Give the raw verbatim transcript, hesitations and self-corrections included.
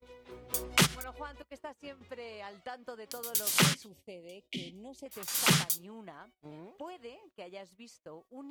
Bueno, Juan, tú que estás siempre al tanto de todo lo que sucede, que no se te escapa ni una, puede que hayas visto un